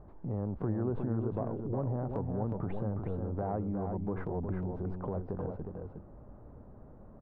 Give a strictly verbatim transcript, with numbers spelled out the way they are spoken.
And for your listeners, about one half of one percent of the value of a bushel of beans is collected as it is.